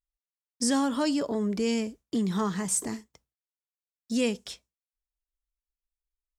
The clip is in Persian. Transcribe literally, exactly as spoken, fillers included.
زارهای عمده اینها هستند. یک.